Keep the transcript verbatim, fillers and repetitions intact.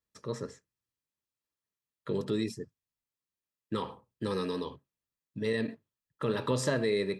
cosas, como tú dices. No, no, no, no, no. Me da- con la cosa de, de